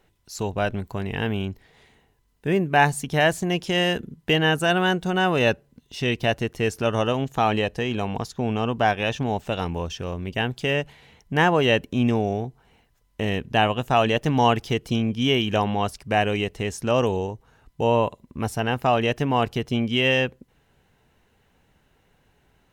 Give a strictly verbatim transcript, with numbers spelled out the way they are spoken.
صحبت میکنی امین. ببین بحثی که هست اینه که به نظر من تو نباید شرکت تسلا رو، حالا اون فعالیت‌های ایلان ماسک و اونا رو بقیه‌اش موافقم باشه، میگم که نباید اینو در واقع فعالیت مارکتینگی ایلان ماسک برای تسلا رو با مثلا فعالیت مارکتینگی